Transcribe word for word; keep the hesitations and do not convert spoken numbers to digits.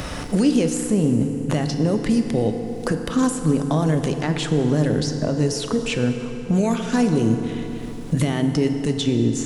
We have seen that no people could possibly honor the actual letters of this scripture more highly than did the Jews.